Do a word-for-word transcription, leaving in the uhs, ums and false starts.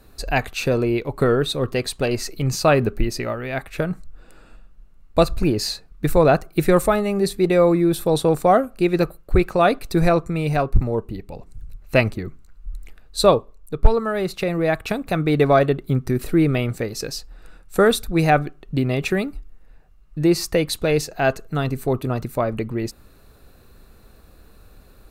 actually occurs or takes place inside the P C R reaction. But please, before that, if you're finding this video useful so far, give it a quick like to help me help more people. Thank you. So, the polymerase chain reaction can be divided into three main phases. First, we have denaturing. This takes place at ninety-four to ninety-five degrees.